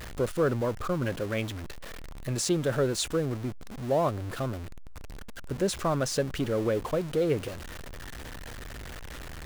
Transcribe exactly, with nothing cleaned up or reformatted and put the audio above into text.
preferred a more permanent arrangement, and it seemed to her that spring would be long in coming. But this promise sent Peter away quite gay again.